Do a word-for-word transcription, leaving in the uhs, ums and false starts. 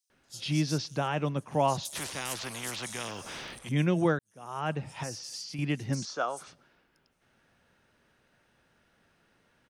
Jesus died on the cross two thousand years ago. You know where God has seated himself?